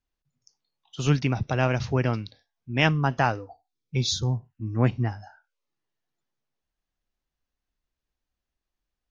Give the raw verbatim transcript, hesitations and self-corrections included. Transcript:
Sus últimas palabras fueron: "Me han matado, eso no es nada".